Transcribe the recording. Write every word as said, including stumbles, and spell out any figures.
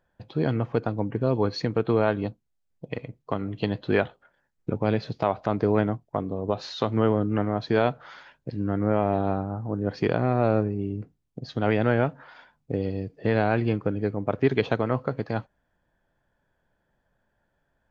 Estudios no fue tan complicado porque siempre tuve a alguien eh, con quien estudiar, lo cual eso está bastante bueno cuando vas, sos nuevo en una nueva ciudad, en una nueva universidad y es una vida nueva. Eh, tener a alguien con el que compartir, que ya conozcas, que tengas